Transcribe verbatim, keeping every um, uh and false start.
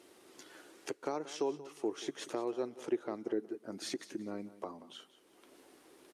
The car sold for six thousand three hundred sixty-nine pounds.